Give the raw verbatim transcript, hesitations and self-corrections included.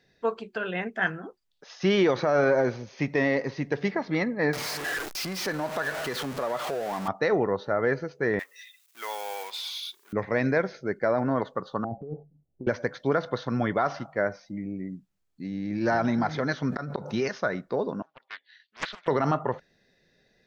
poquito lenta, ¿no? Sí, o sea, si te, si te fijas bien, es, sí se nota que es un trabajo amateur, o sea, ves este, los, los renders de cada uno de los personajes, las texturas pues son muy básicas y, y la animación es un tanto tiesa y todo, ¿no? Es un programa profesional